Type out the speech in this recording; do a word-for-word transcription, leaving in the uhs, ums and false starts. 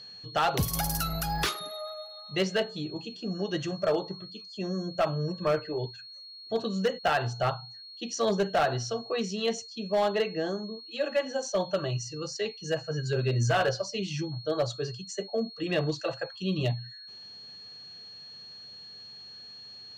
resultado desse daqui. O que que muda de um para outro e por que que um tá muito maior que o outro? Ponto dos detalhes, tá? O que que são os detalhes? São coisinhas que vão agregando e organização também. Se você quiser fazer desorganizado, é só você ir juntando as coisas aqui que você comprime a música, ela fica pequenininha.